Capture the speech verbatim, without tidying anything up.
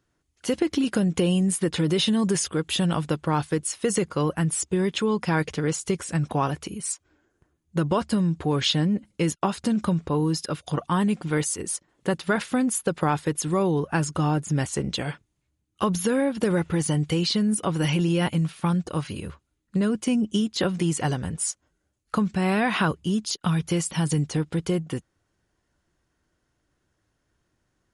typically contains the traditional description of the Prophet's physical and spiritual characteristics and qualities. The bottom portion is often composed of Quranic verses that reference the Prophet's role as God's messenger. Observe the representations of the Hilya in front of you, noting each of these elements. Compare how each artist has interpreted the